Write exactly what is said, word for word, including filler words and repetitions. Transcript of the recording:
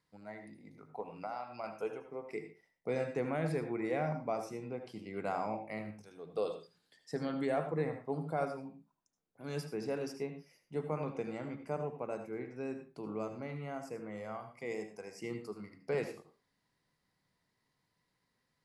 una y- y con un arma. Entonces yo creo que pues el tema de seguridad va siendo equilibrado entre los dos. Se me olvidaba, por ejemplo, un caso muy especial, es que yo cuando tenía mi carro para yo ir de Tuluá a Armenia se me daban que trescientos mil pesos.